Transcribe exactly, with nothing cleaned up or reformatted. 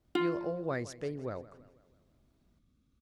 You'll always be welcome.